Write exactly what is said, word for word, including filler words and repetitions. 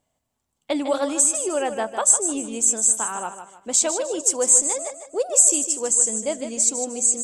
Lweɣlis-a yura-d aṭas n yidlisen s taɛrabt, maca win yettwassnen, win i s-yettwassen d adlis iwumi